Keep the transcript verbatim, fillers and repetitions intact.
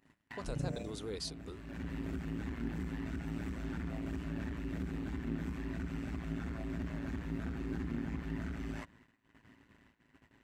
What had happened was very simple.